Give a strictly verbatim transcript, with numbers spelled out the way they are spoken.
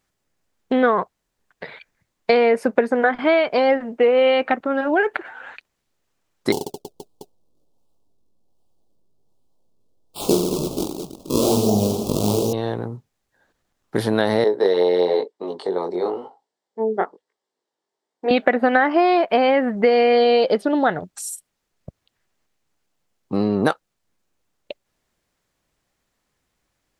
No, eh, su personaje es de Cartoon Network. Sí. Bien. Personaje de Nickelodeon. No. Mi personaje es de... es un humano. No.